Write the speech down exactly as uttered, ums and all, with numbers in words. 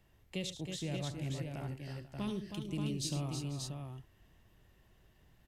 Keskuksia rakennetaan, pankkitilin saa.